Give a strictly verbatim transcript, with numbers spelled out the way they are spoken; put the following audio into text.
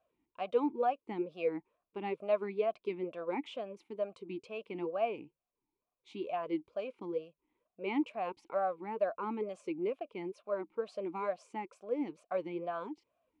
I don't like them here, but I've never yet given directions for them to be taken away." She added playfully, "Man-traps are of rather ominous significance where a person of our sex lives, are they not?"